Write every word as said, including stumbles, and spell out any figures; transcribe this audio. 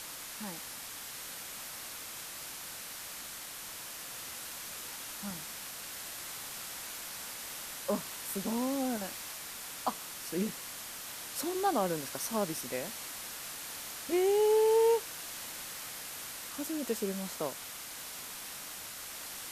はいはい。あ、すごい。あ、そえ、そんなのあるんですか、サービスで？えー、初めて知りました。